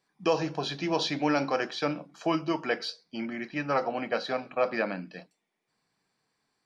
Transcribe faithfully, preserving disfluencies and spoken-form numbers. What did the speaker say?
Dos dispositivos simulan conexión full duplex, invirtiendo la comunicación rápidamente.